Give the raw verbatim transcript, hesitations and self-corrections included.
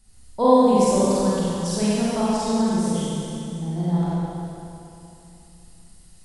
All these thoughts working, swaying from thoughts to one decision, and then another.